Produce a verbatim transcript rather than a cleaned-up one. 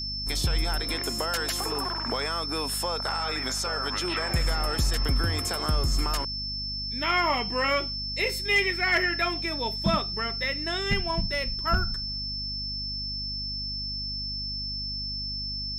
Can show you how to get the birds flu. Boy, I don't give a fuck, I'll even serve a Jew. That nigga out here sipping green, telling us his mom. Nah, bro. It's niggas out here don't give a fuck, bro. If that none want that perk,